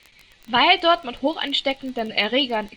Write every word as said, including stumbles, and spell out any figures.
Weil dort mit hochansteckenden Erregern